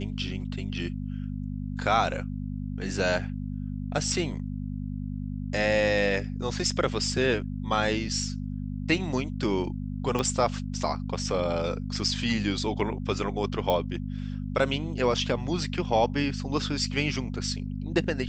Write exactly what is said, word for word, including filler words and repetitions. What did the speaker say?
Entendi, entendi. Cara, mas é. Assim, é. Não sei se pra você, mas tem muito. Quando você tá, sei lá, com, a sua- com seus filhos ou quando- fazendo algum outro hobby. Pra mim, eu acho que a música e o hobby são duas coisas que vêm juntas, assim. Independente